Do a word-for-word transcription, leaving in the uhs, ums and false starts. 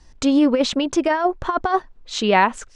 Do you wish me to go, Papa? She asked.